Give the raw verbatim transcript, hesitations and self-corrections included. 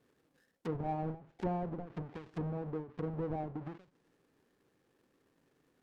Era una squadra che in qualche modo prendeva